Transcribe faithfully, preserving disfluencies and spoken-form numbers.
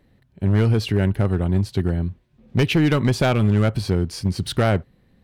and Real History Uncovered on Instagram. Make sure you don't miss out on the new episodes and subscribe.